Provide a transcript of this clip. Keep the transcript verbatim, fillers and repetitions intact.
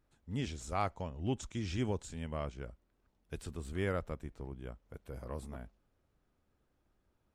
Nič zákon, ľudský život si nevážia. Veď sú to zvieratá títo ľudia. Veď to je hrozné.